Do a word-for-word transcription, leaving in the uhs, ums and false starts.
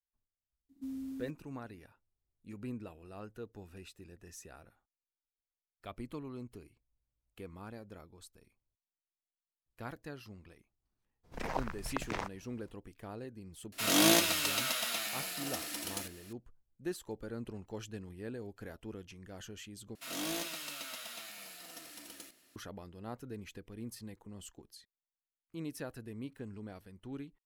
Pentru Maria, iubind la oaltă poveștile de seară. Capitolul unu. Chemarea dragostei. Cartea junglei. În desișul unei jungle tropicale din subcontinentul indian, Achila, marele lup, descoperă într-un coș de nuiele o creatură gingașă și zgomotă, abandonată de niște părinți necunoscuți. Inițiat de mic în lumea aventurii,